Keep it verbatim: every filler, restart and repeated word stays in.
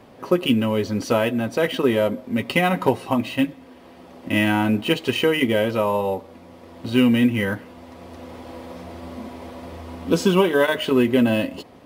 clicking noise inside, and that's actually a mechanical function. And just to show you guys, I'll zoom in here. This is what you're actually gonna